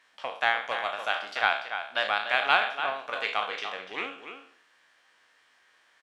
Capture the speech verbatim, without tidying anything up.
ថតតាមប្រវត្តិសាស្ត្រជាច្រើនដែលបានកើតឡើងក្នុងប្រទេសកម្ពុជាទាំងមូល